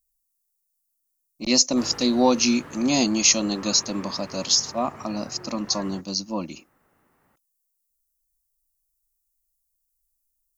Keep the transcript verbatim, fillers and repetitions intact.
"Jestem w tej łodzi nie niesiony gestem bohaterstwa, ale wtrącony bez woli."